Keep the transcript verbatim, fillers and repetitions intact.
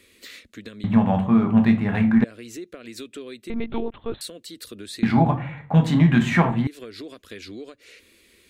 Plus d'un million d'entre eux ont été régularisés par les autorités, mais d'autres, sans titre de séjour, continuent de survivre jour après jour.